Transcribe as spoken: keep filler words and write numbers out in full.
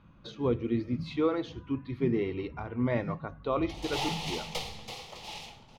sua giurisdizione su tutti i fedeli armeno-cattolici della Turchia.